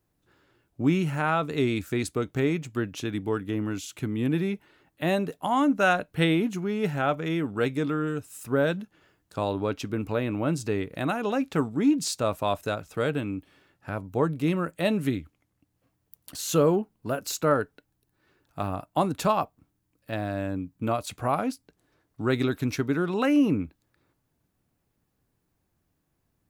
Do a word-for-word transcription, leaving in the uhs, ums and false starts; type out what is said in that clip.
We have a Facebook page, Bridge City Board Gamers Community, and on that page we have a regular thread called What You've Been Playing Wednesday, and I like to read stuff off that thread and have board gamer envy. So let's start. Uh, on the top, and not surprised, regular contributor Lane.